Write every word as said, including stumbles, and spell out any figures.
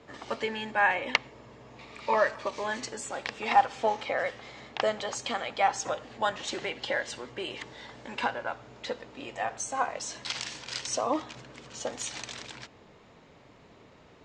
what they mean by or equivalent is like if you had a full carrot, then just kind of guess what one to two baby carrots would be and cut it up to be that size. So, since